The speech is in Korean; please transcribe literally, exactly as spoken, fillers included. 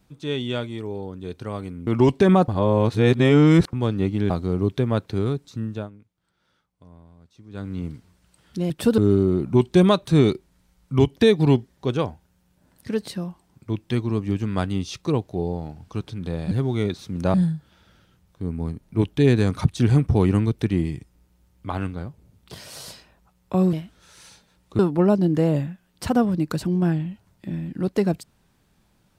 번째 이야기로 이제 들어가긴 그 롯데마트 어, 세네의 한번 얘기를 아, 그 롯데마트 진장 어, 지부장님. 네, 저도 그 롯데마트 롯데그룹 거죠? 그렇죠. 롯데그룹 요즘 많이 시끄럽고 그렇던데 해보겠습니다. 음. 그 뭐 롯데에 대한 갑질 횡포 이런 것들이 많은가요? 어, 네. 그 몰랐는데 찾아보니까 정말 예, 롯데 갑질